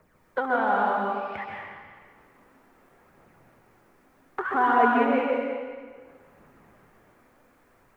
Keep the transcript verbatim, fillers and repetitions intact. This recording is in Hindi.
हाँ ये